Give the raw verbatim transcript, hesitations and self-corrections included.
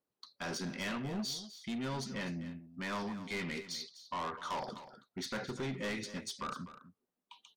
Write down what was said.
as in animals, females and male gametes are called, respectively, eggs and sperm.